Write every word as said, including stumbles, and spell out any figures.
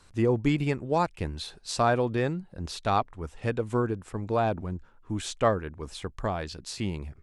The obedient Watkins sidled in and stopped with head averted from Gladwin, who started with surprise at seeing him.